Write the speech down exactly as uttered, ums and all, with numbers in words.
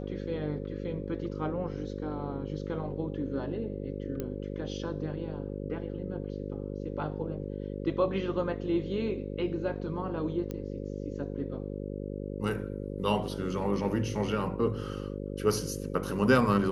tu fais, tu fais une petite rallonge jusqu'à jusqu'à l'endroit où tu veux aller et tu, tu caches ça derrière, derrière les meubles, c'est pas, c'est pas un problème. T'es pas obligé de remettre l'évier exactement là où il était, si, si ça te plaît pas. Ouais, non, parce que j'ai, j'ai envie de changer un peu. Tu vois, c'était pas très moderne, hein, les